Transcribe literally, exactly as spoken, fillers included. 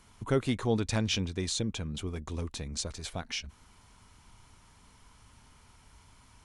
Ukoki called attention to these symptoms with a gloating satisfaction.